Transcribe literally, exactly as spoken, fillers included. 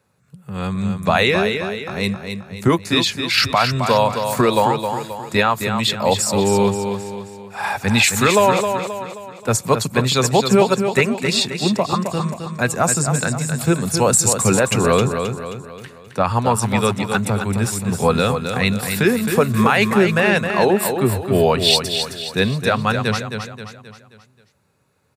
Ähm, weil, weil ein, ein, ein wirklich, wirklich spannender Thriller, Thriller, der für der mich auch so, so, wenn ich Thriller, Thriller das Wort, das wenn ich das Wort höre, Wort denke ich denke unter anderem als erstes mit an diesen Film, und zwar ist es Collateral. Da haben wir sie wieder, die Antagonistenrolle. Ein Film von Michael Mann, aufgehorcht. Denn der Mann, der